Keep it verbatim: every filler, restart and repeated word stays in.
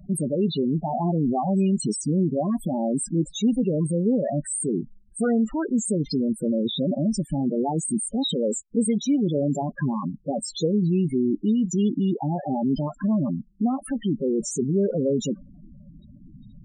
of aging by adding volume to smooth laugh lines with Juvederm Volure X C. For important safety information and to find a licensed specialist, visit Juvederm dot com. That's J U V E D E R M dot com. Not for people with severe allergic